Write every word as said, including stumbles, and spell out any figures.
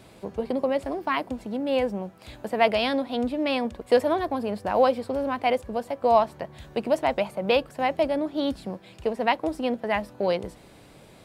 Porque no começo você não vai conseguir mesmo. Você vai ganhando rendimento. Se você não está conseguindo estudar hoje, estuda as matérias que você gosta. Porque você vai perceber que você vai pegando o ritmo, que você vai conseguindo fazer as coisas.